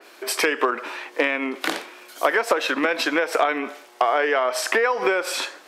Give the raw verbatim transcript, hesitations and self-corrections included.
It's tapered, and I guess I should mention this. I'm I uh, scaled this